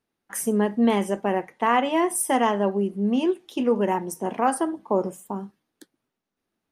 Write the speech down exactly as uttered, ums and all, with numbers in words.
La màxima admesa per hectàrea serà de huit mil quilograms d'arròs amb corfa.